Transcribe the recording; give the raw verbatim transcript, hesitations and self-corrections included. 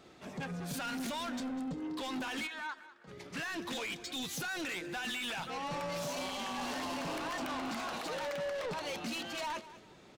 Sansón con Dalila, blanco y tu sangre, Dalila.